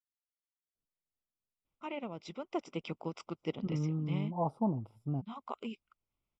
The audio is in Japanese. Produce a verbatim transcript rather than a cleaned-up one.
彼らは自分たちで曲を作ってるんうーですよね。ん、あ、そうなんですね。なんか、い